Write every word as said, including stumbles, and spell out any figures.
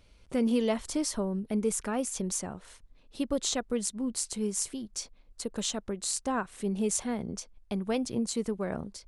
Then he left his home and disguised himself. He put shepherd's boots to his feet, took a shepherd's staff in his hand, and went into the world.